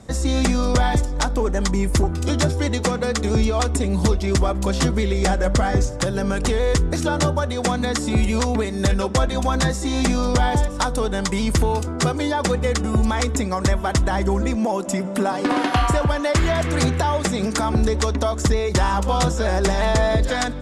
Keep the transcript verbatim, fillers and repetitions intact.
See you right, I told them before. You just really gotta do your thing, hold you up, cause you really had the price. Tell them again, it's like nobody wanna see you win, and nobody wanna see you rise. I told them before, but me I go there do my thing, I'll never die, only multiply. Say when they hear three thousand come, they go talk, say, yeah, I was a legend.